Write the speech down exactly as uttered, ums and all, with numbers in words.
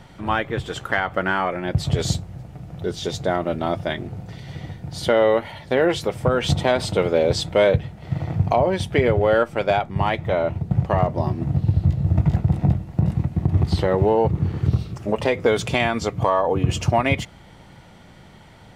The mic is just crapping out, and it's just it's just down to nothing. So there's the first test of this, but always be aware for that mica problem. So we'll we'll take those cans apart. We'll use twenty.